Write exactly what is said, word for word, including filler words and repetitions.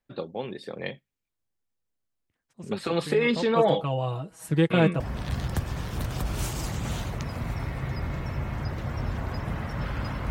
と思うんですよね。そうその政治のとかはすげ替えた、うん、